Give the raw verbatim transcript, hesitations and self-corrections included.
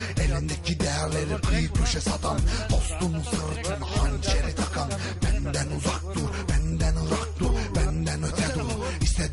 Elindeki değerleri kıyı köşe satan, dostunu sırtına hançeri takan. Benden uzak dur, benden ırak dur, benden öte dur.